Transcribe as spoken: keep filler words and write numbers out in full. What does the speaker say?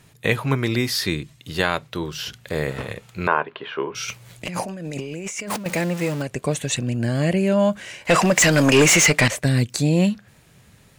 Έχουμε μιλήσει για τους ε, νάρκισσους. Έχουμε μιλήσει, έχουμε κάνει βιωματικό στο σεμινάριο. Έχουμε ξαναμιλήσει σε καστάκι.